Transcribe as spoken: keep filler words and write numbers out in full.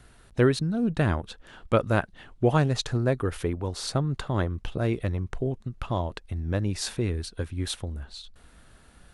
There is no doubt but that wireless telegraphy will sometime play an important part in many spheres of usefulness.